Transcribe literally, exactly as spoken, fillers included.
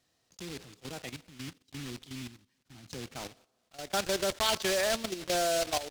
機會同好多弟兄姊妹見面同埋聚舊。誒，剛才就發覺 Emily 嘅老